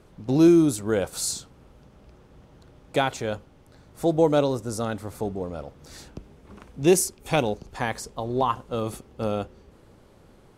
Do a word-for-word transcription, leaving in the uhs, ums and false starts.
Blues riffs. Gotcha. Full bore metal is designed for full bore metal. This pedal packs a lot of uh,